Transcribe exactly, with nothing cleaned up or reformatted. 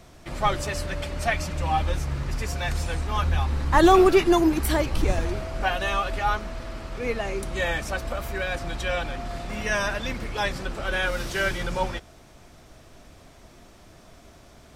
Protest for the taxi drivers. It's just an absolute nightmare. How long would it normally take you? About an hour to get home. Really? Yeah, so it's put a few hours in the journey. The uh, Olympic lane's going to put an hour in the journey in the morning.